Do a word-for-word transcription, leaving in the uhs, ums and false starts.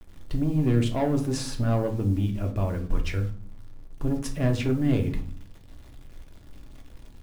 To me, there's always the smell of the meat about a butcher, but it's as you're made.